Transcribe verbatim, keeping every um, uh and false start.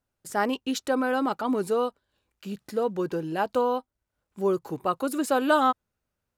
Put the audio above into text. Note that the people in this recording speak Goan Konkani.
दिसांनी इश्ट मेळ्ळो म्हाका म्हजो. कितलो बदल्ला तो. वळखुपाकूच विसरलों हांव.